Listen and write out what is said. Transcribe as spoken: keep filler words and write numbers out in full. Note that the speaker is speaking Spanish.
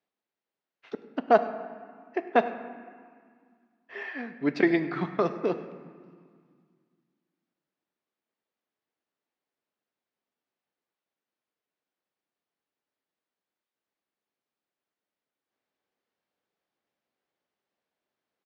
무척 incómodo.